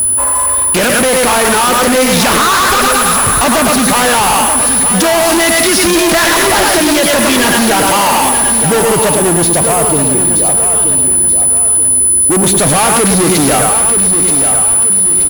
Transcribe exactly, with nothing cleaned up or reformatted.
कि रब्बे कायनात ने यहाँ अदब सिखाया जो उन्हें किसी पैगंबर के लिए कभी ना किया था, वो कुछ अपने मुस्तफा के लिए किया, वो मुस्तफा के लिए किया।